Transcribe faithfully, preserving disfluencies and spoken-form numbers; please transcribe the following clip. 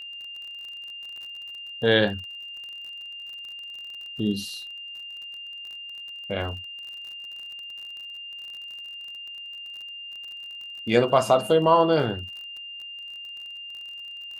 É, isso. É. E ano passado foi mal, né?